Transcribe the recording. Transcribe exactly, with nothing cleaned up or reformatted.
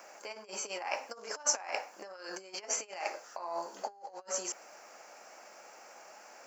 then they say like no because right no they just say like oh go overseas